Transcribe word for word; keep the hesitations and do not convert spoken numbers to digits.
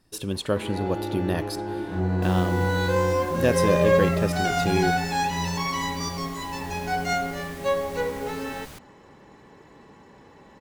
of instructions of what to do next. Um, that's a, a great testament to